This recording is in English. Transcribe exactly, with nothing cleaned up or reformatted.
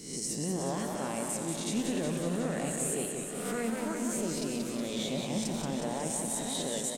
Sphingolites with Jupiter Brewer X C. For important safety information and to find a licensed facility.